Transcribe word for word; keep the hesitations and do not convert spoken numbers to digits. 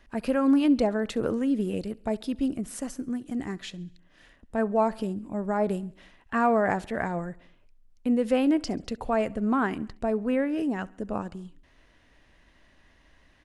I could only endeavor to alleviate it by keeping incessantly in action, by walking or riding, hour after hour, in the vain attempt to quiet the mind by wearying out the body.